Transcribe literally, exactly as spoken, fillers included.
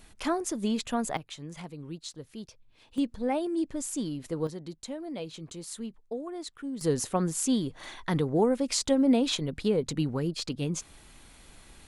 Counts of these transactions having reached Lafitte, he plainly perceived there was a determination to sweep all his cruisers from the sea, and a war of extermination appeared to be waged against him.